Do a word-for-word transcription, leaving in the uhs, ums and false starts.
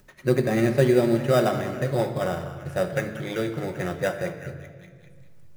Lo que también eso ayuda mucho a la mente como para estar tranquilo y como que no te afecte.